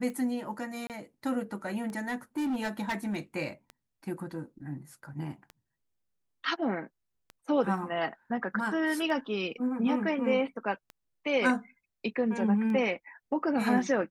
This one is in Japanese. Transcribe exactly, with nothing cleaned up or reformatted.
別にお金取るとか言うんじゃなくて磨き始めてっていうことなんですかね。多分、そうですね。なんか靴磨きにひゃくえんですとかって行くんじゃなくて、僕の話を